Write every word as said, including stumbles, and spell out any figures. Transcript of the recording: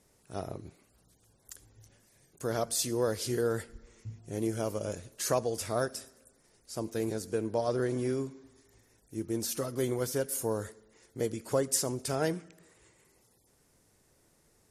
Um, perhaps you are here and you have a troubled heart. Something has been bothering you. You've been struggling with it for maybe quite some time.